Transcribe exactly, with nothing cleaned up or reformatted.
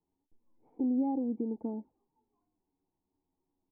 семья руденко